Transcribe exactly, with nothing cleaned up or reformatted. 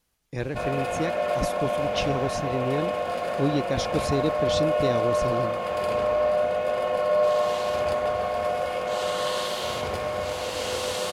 Erreferentziak askoz gutxiago zirenean, horiek askoz ere presenteago zeuden.